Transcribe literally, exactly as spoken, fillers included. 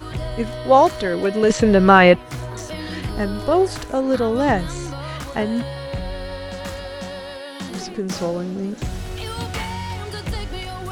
If Walter would listen to my advice and boast a little less, and consolingly.